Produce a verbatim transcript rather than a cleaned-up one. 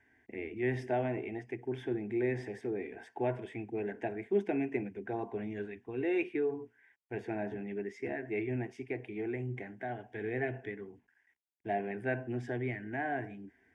Eh, yo estaba en este curso de inglés, eso de las cuatro o cinco de la tarde, y justamente me tocaba con niños de colegio, personas de universidad, y había una chica que yo le encantaba, pero era, pero la verdad, no sabía nada de inglés.